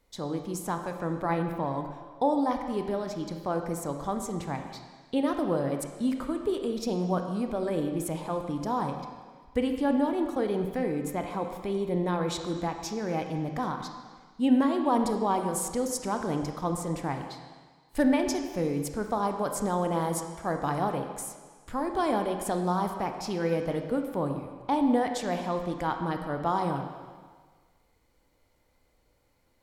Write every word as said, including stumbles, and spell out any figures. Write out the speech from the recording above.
or if you suffer from brain fog or lack the ability to focus or concentrate. In other words, you could be eating what you believe is a healthy diet, but if you're not including foods that help feed and nourish good bacteria in the gut, you may wonder why you're still struggling to concentrate. Fermented foods provide what's known as probiotics. Probiotics are live bacteria that are good for you and nurture a healthy gut microbiome.